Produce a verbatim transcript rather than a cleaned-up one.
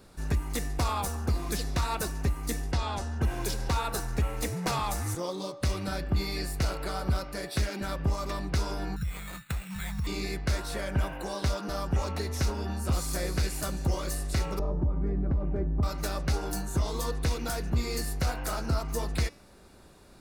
Золото на дні стакана тече набором дум, і пече навколо, наводить шум. Засейви сам кості, в робо він робить бадабум. Золото на дні стакана поки